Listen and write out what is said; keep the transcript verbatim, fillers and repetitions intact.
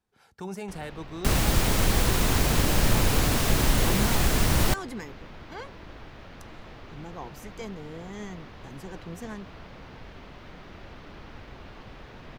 동생 잘 보고. 엄마 싸우지 말고, 응? 엄마가 없을 때는 연서가 동생한테